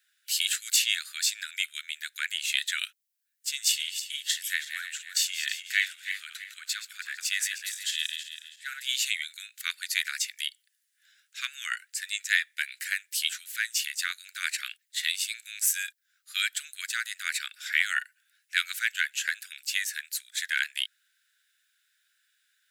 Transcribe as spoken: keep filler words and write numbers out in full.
提出企业核心能力闻名的管理学者，近期一直在关注企业该如何突破僵化的阶层组织，让第一线员工发挥最大潜力。哈默尔曾经在本刊提出番茄加工大厂晨星公司和中国家电大厂海尔两个反转传统阶层组织的案例。